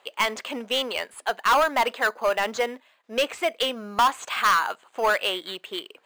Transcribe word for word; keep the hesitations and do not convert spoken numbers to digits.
and convenience of our Medicare quote engine makes it a must-have for A E P.